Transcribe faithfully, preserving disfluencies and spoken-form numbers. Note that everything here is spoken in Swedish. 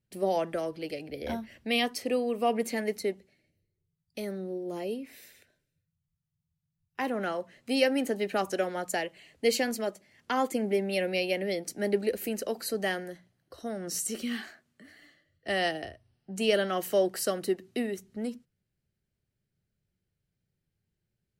vardagliga grejer. Ja. Men jag tror, vad blir trendigt typ in life? I don't know. Vi, jag minns att vi pratade om att så här, det känns som att allting blir mer och mer genuint. Men det blir, finns också den konstiga eh, delen av folk som typ utnyttjar.